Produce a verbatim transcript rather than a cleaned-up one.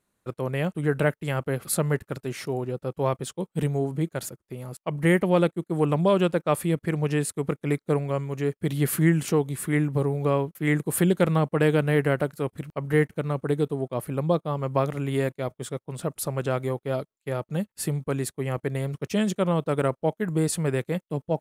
करते होने तो ये डायरेक्ट यहाँ पे सबमिट करते शो हो जाता है, तो आप इसको रिमूव भी कर सकते हैं यहाँ से। अपडेट वाला क्योंकि वो लंबा हो जाता है काफ़ी है, फिर मुझे इसके ऊपर क्लिक करूंगा, मुझे फिर ये फील्ड शो होगी, फील्ड भरूंगा, फील्ड को फिल करना पड़ेगा नए डाटा के, तो फिर अपडेट करना पड़ेगा, तो वो काफ़ी लंबा काम है। बागर लिया है कि आपको इसका कॉन्सेप्ट समझ आ गया हो क्या कि आपने सिंपल इसको यहाँ पे नेम को चेंज करना होता है। अगर आप पॉकेट बेस में देखें तो